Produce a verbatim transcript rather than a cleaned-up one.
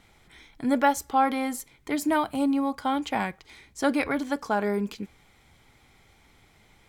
And the best part is, there's no annual contract, so get rid of the clutter and con-